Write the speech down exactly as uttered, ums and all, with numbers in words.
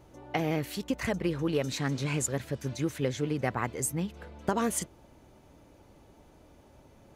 آه فيك تخبري هوليا مشان نجهز غرفة الضيوف لجولي ده بعد إذنك؟ طبعا ست